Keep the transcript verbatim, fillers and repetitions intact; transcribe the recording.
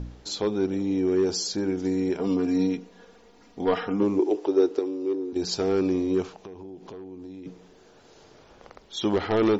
صدري ويسر لي أمري واحلل عقدة من لساني يفقه قولي سبحانك